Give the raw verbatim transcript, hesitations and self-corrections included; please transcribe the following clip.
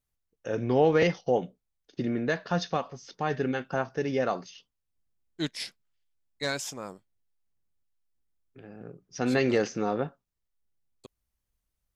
E, No Way Home filminde kaç farklı Spider-Man karakteri yer alır? Üç. Gelsin abi. E, Senden Şimdi gelsin abi.